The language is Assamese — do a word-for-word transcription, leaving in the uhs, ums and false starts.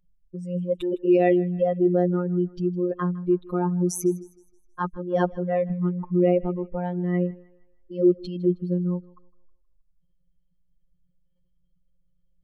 যিহেতু এয়াৰ ইণ্ডিয়া বিমানৰ নীতিবোৰ আপডেট কৰা হৈছিল, আপুনি আপোনাৰ ধন ঘূৰাই পাব পৰা নাই। ই অতি দুখজনক।